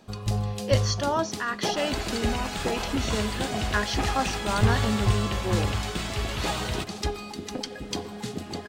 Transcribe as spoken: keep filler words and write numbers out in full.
It stars Akshay Kumar, Preeti Zinta, and Ashutosh Rana in the lead role.